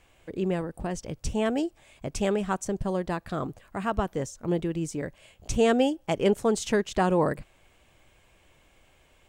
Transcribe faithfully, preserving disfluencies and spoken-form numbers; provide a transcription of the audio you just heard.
or email request at Tammy at Tammy Hotson Pillar dot com. Or how about this? I'm going to do it easier. Tammy at influence church dot org.